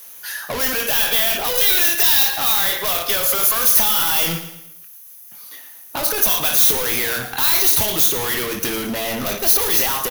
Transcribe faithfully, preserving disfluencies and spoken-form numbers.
I'll leave it at that, man. I'll leave it at that. All right, look, you know, for the first time, I was going to talk about the story here. I just told the story to a dude, man. Like, the story's out there.